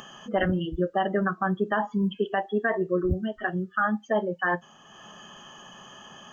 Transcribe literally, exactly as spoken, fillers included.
intermedio perde una quantità significativa di volume tra l'infanzia e l'età